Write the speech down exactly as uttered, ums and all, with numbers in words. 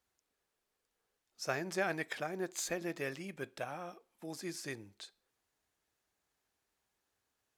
Seien Sie eine kleine Zelle der Liebe da, wo Sie sind.